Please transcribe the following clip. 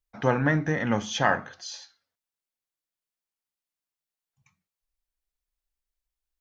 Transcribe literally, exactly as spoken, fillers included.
Actualmente en los Sharks.